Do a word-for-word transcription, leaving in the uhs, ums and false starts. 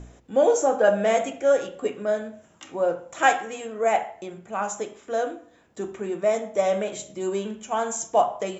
Most of the medical equipment were tightly wrapped in plastic film to prevent damage during transportation.